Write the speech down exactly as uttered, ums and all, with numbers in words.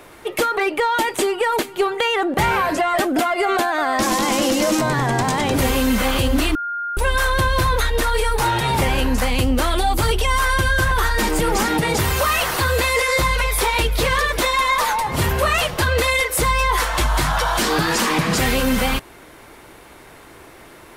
It could be good to you. You need a bad girl to blow your mind, your mind. Bang bang in the room, I know you want it. Bang bang all over you, I'll let you have it. Wait a minute, let me take you there. Wait a minute, tell you. Bang bang.